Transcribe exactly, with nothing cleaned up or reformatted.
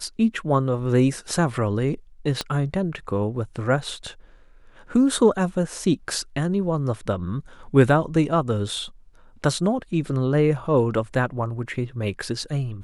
each one of these severally is identical with the rest. Whosoever seeks any one of them without the others does not even lay hold of that one which he makes his aim.